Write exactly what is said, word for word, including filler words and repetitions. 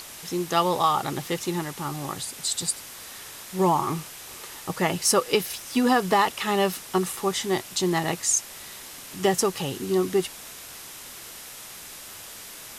using double odd on a fifteen hundred pound horse. It's just wrong. Okay, so if you have that kind of unfortunate genetics, that's okay. You know, but